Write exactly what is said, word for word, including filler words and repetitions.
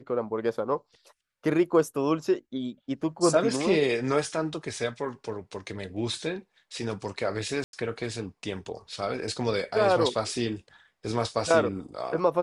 con hamburguesa, ¿no? Qué rico es tu dulce y, y tú Sabes continúas. que no es tanto que sea por, por, porque me gusten, sino porque a veces creo que es el tiempo, ¿sabes? Es como de, ah, es más Claro, fácil, es más claro. fácil Es ah, más